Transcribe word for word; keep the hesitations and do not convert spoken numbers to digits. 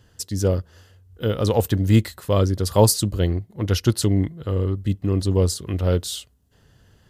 dieser, äh, also auf dem Weg quasi, das rauszubringen, Unterstützung äh, bieten und sowas und halt